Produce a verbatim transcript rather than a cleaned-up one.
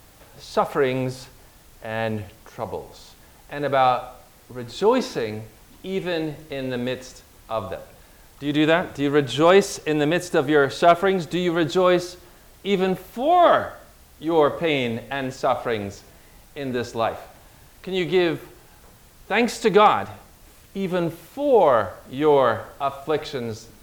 sufferings and troubles, and about rejoicing even in the midst of them. Do you do that? Do you rejoice in the midst of your sufferings? Do you rejoice even for your pain and sufferings in this life? Can you give thanks to God even for your afflictions